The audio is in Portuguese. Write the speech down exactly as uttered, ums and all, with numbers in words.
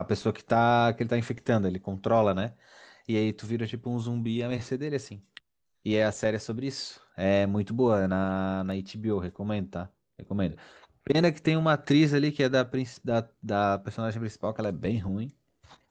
a pessoa que, tá, que ele tá infectando, ele controla, né? E aí tu vira tipo um zumbi à mercê dele, assim. E é a série é sobre isso. É muito boa, é na, na H B O, recomendo, tá? Recomendo. Pena que tem uma atriz ali que é da, princ- da, da personagem principal, que ela é bem ruim.